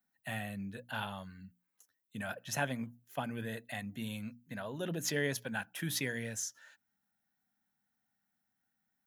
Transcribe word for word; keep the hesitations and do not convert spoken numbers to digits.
and um, you know, just having fun with it and being, you know, a little bit serious, but not too serious.